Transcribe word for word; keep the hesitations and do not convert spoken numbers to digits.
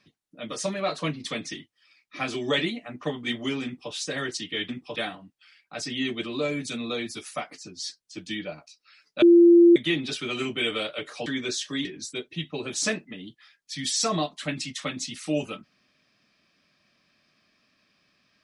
Um, but something about twenty twenty has already and probably will in posterity go down as a year with loads and loads of factors to do that. Uh, begin just with a little bit of a, a call through the screen is that people have sent me to sum up twenty twenty for them.